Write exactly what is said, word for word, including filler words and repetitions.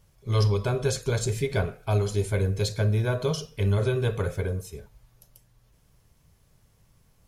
Los votantes clasifican a los diferentes candidatos en orden de preferencia.